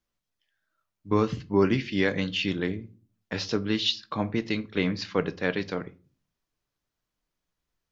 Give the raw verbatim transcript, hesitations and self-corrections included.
Both Bolivia and Chile established competing claims for the territory.